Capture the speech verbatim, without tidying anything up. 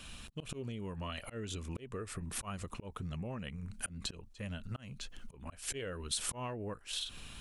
Not only were my hours of labour from five o'clock in the morning until ten at night, but my fare was far worse.